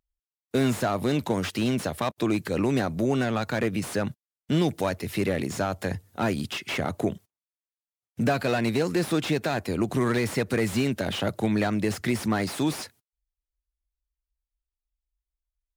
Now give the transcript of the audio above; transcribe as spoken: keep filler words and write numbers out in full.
Însă, având conștiința faptului că lumea bună la care visăm nu poate fi realizată aici și acum. Dacă la nivel de societate lucrurile se prezintă așa cum le-am descris mai sus,